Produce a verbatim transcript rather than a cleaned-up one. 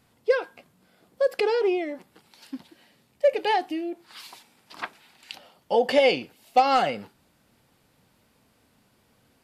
Yuck! Let's get out of here. Take a bath, dude. Okay, fine.